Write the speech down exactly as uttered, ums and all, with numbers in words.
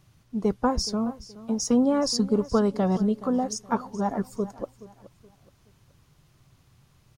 De paso, enseña a su grupo de cavernícolas a jugar al fútbol.